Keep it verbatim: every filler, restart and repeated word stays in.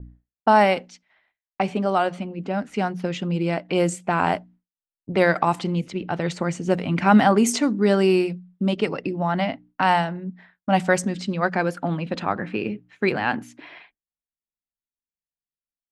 But I think a lot of the thing we don't see on social media is that there often needs to be other sources of income, at least to really make it what you want it. Um, when I first moved to New York, I was only photography, freelance.